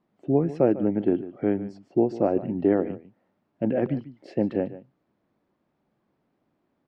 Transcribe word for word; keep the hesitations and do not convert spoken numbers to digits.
Floorside Limited owns Floorside in Derry and Abbey Centre.